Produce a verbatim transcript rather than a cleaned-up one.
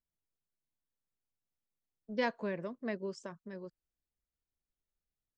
De acuerdo, me gusta, me gusta.